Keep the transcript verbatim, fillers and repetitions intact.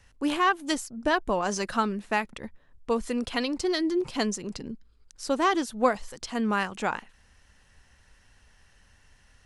We have this Beppo as a common factor, both in Kennington and in Kensington, so that is worth a ten-mile drive.